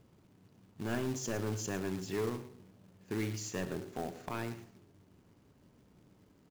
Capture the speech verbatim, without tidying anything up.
nine seven seven zero, three seven four five,